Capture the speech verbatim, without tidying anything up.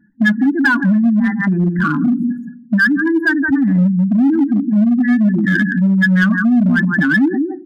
Now think about when that day comes. Nine times out of ten, you don't get anywhere near the amount you want done